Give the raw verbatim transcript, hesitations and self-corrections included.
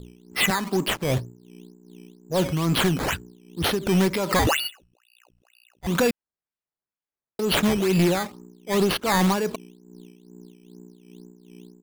शाम पूछता है व्हाट नॉनसेंस, उससे तुम्हें क्या कहा? उनका उसने ले लिया और उसका हमारे